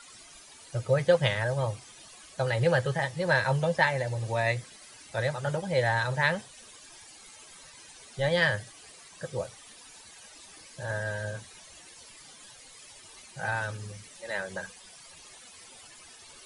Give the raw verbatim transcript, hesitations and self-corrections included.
Rồi cuối chốt hạ đúng không? Câu này nếu mà tôi thắng, nếu mà ông đoán sai là mình què, còn nếu mà ông đoán đúng thì là ông thắng. Nhớ nha. Kết quả à, à, cái nào nè.